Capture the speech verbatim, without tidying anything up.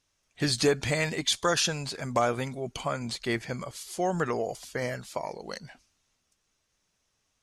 His deadpan expressions and bilingual puns gave him a formidable fan following.